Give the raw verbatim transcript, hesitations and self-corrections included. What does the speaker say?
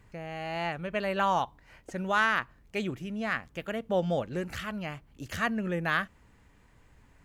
แกไม่เป็นไรหรอกฉันว่าแกอยู่ที่เนี่ยแกก็ได้โปรโมทเลื่อนขั้นไงอีกขั้นหนึ่งเลยนะ